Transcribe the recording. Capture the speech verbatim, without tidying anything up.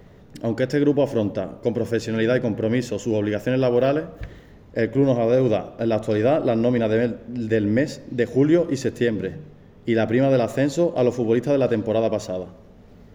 Aunque este grupo afronta con profesionalidad y compromiso sus obligaciones laborales, el club nos adeuda en la actualidad las nóminas de, del mes de julio y septiembre y la prima del ascenso a los futbolistas de la temporada pasada.